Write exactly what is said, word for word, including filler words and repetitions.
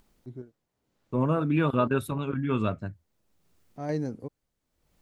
Sonra biliyorsun radyasyonla ölüyor zaten. Aynen.